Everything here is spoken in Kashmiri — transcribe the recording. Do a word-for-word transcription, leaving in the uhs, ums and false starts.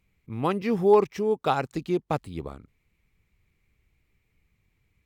مۄنجہِ ہور چھُ کارتکہٕ پتہٕ یِوان۔